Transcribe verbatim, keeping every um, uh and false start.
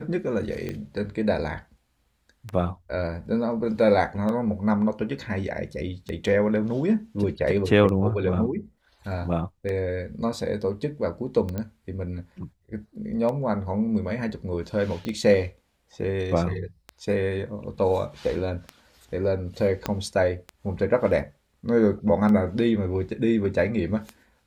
nhất là dạy trên cái Đà Lạt. Vâng. À, nó bên Đà Lạt nó một năm nó tổ chức hai giải chạy chạy treo leo núi á, vừa chạy vừa treo luôn vừa leo vâng. núi. À, vâng. Thì nó sẽ tổ chức vào cuối tuần á, thì mình cái nhóm của anh khoảng mười mấy hai chục người thuê một chiếc xe xe vâng. xe, xe ô tô chạy lên chạy lên thuê homestay homestay rất là đẹp. Nói bọn anh là đi mà vừa đi vừa trải nghiệm á,